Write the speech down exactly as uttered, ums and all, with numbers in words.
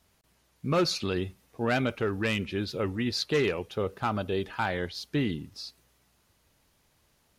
Mostly, parameter ranges are rescaled to accommodate higher speeds.